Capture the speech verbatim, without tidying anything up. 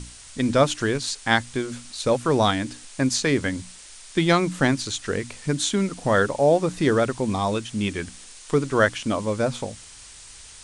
Industrious, active, self-reliant, and saving, the young Francis Drake had soon acquired all the theoretical knowledge needed for the direction of a vessel.